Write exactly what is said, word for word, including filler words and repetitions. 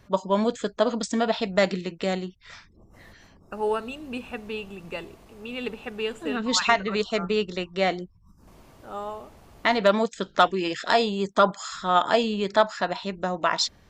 بخ بموت في الطبخ، بس ما بحب باقي القالي. هو مين بيحب يجلي الجلي؟ مين اللي بيحب يغسل ما فيش المواعين حد بيحب اصلا؟ يقلي القالي. اه. انا بموت في الطبيخ، اي طبخة اي طبخة بحبها وبعشقها.